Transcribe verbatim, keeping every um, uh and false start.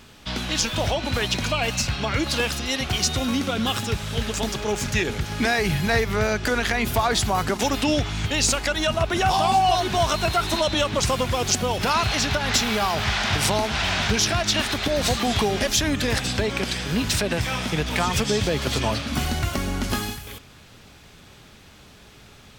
Is er toch ook een beetje kwijt. Maar Utrecht, Erik, is toch niet bij machten om ervan te profiteren. Nee, nee, we kunnen geen vuist maken. Voor het doel is Zakaria Labiat. Oh, oh, die bal gaat net achter Labiat, maar staat ook buitenspel. Daar is het eindsignaal van de scheidsrechter Paul van Boekel. F C Utrecht bekert niet verder in het K N V B bekertoernooi.